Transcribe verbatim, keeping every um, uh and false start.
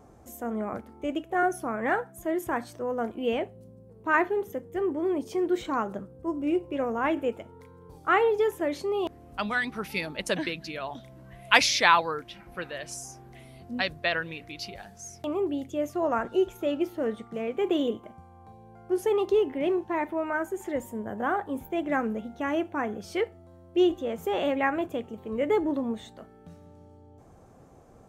sanıyorduk dedikten sonra sarı saçlı olan üye, parfüm sıktım, bunun için duş aldım. Bu büyük bir olay dedi. Ayrıca sarışın eğitim... I'm wearing perfume. It's a big deal. I showered for this. I better meet B T S. B T S'i olan ilk sevgi sözcükleri de değildi. Bu seneki Grammy performansı sırasında da Instagram'da hikaye paylaşıp B T S'e evlenme teklifinde de bulunmuştu.